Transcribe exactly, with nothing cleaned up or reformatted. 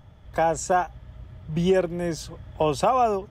casa viernes o sábado